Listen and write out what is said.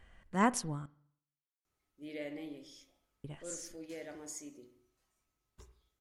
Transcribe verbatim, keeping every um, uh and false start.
That's one. Di leɛnaya-k ur reffu ara a Sidi.